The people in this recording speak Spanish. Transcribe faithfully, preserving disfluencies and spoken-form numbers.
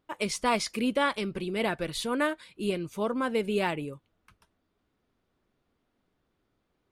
está escrita en primera persona y en forma de diario.